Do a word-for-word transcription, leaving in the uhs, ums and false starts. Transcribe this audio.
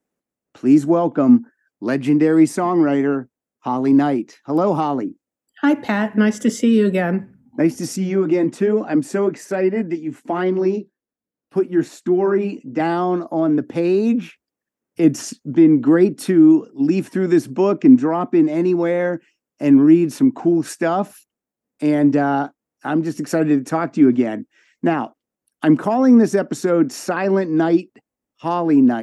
Please welcome legendary songwriter Holly Knight. Hello, Holly. Hi, Pat. Nice to see you again. Nice to see you again, too. I'm so excited that you finally put your story down on the page. It's been great to leaf through this book and drop in anywhere and read some cool stuff. And uh, I'm just excited to talk to you again. Now, I'm calling this episode Silent Night, Holly Night.